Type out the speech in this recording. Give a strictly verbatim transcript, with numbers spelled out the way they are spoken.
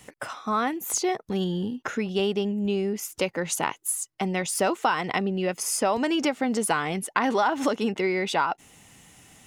constantly creating new sticker sets, and they're so fun. I mean, you have so many different designs. I love looking through your shop.